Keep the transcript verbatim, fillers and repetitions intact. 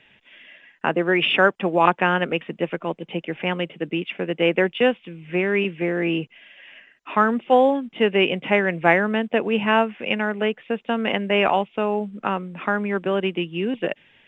Uh, they're very sharp to walk on. It makes it difficult to take your family to the beach for the day. They're just very, very harmful to the entire environment that we have in our lake system, and they also um, harm your ability to use it.